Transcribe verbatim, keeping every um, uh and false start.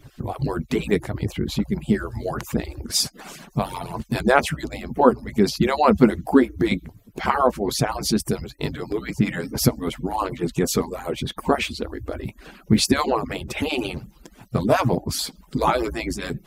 a lot more data coming through so you can hear more things. Um, and that's really important because you don't want to put a great big powerful sound systems into a movie theater that something goes wrong, it just gets so loud, it just crushes everybody. We still want to maintain the levels. A lot of the things that